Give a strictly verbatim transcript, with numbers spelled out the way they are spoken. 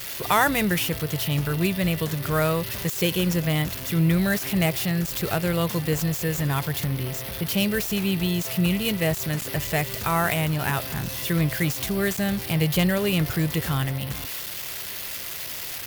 Our membership with the Chamber, we've been able to grow the State Games event through numerous connections to other local businesses and opportunities. The Chamber C V B's community investments affect our annual outcome through increased tourism and a generally improved economy.